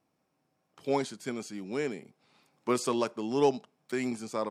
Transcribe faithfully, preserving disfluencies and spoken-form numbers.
points to Tennessee winning. But it's a, like the little things inside of